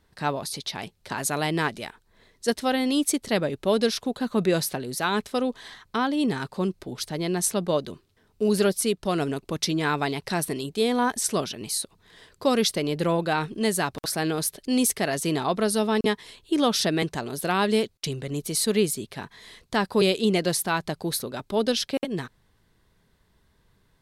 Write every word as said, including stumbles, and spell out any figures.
Kakav osjećaj, kazala je Nadja. Zatvorenici trebaju podršku kako bi ostali u zatvoru, ali i nakon puštanja na slobodu. Uzroci ponovnog počinjavanja kaznenih djela složeni su. Korištenje droga, nezaposlenost, niska razina obrazovanja i loše mentalno zdravlje čimbenici su rizika. Tako je i nedostatak usluga podrške na